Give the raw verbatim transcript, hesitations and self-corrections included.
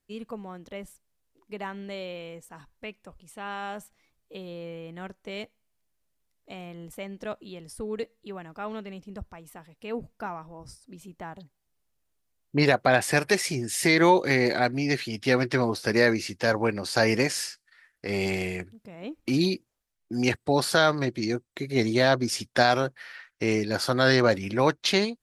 ir como en tres grandes aspectos, quizás, eh, norte, el centro y el sur. Y bueno, cada uno tiene distintos paisajes. ¿Qué buscabas vos visitar? Mira, para serte sincero, eh, a mí definitivamente me gustaría visitar Buenos Aires. eh, Ok. Y mi esposa me pidió que quería visitar eh, la zona de Bariloche